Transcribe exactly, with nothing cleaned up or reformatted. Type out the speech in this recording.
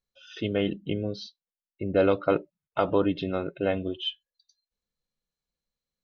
female emus in the local Aboriginal language.